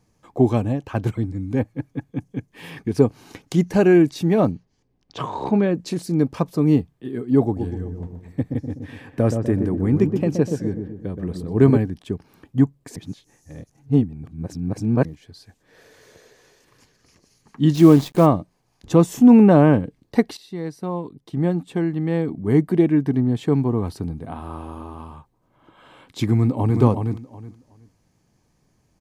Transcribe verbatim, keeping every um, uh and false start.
곡 안에 다 들어있는데 그래서 기타를 치면 처음에 칠 수 있는 팝송이 요, 요 곡이에요. Dust in the Wind, 캔사스가 불렀어요. 오랜만에 듣죠. 육 센치 힘 있는 말씀 말씀 말해 주셨어요. 이지원 씨가 저 수능날 택시에서 김현철님의 왜 그래를 들으며 시험 보러 갔었는데 아 지금은 어느덧 어느, 어느,